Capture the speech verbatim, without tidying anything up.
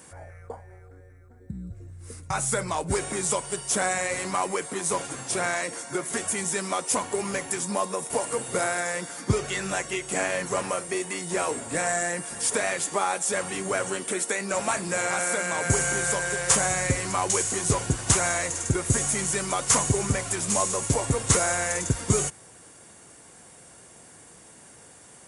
I said my whip is off the chain, my whip is off the chain. The fifteens in my trunk will make this motherfucker bang. Looking like it came from a video game. Stash spots everywhere in case they know my name. I said my whip is off the chain, my whip is off the chain. The fifteens in my trunk will make this motherfucker bang. Look